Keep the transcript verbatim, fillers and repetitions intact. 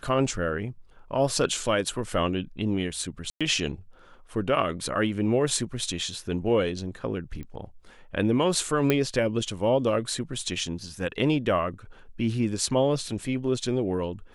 contrary, all such flights were founded in mere superstition, for dogs are even more superstitious than boys and colored people. And the most firmly established of all dog superstitions is that any dog, be he the smallest and feeblest in the world,